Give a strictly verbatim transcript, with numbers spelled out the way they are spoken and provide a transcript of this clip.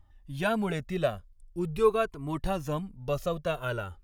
यामुळे तिला उद्योगात मोठा जम बसवता आला.